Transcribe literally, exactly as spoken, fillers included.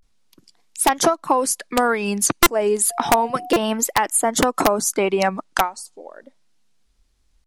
Central Coast Mariners plays home games at Central Coast Stadium, Gosford.